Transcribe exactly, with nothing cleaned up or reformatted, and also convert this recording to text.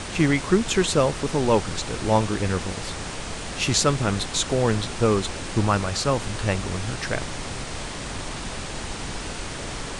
She recruits herself with a locust at longer intervals. She sometimes scorns those whom I myself entangle in her trap.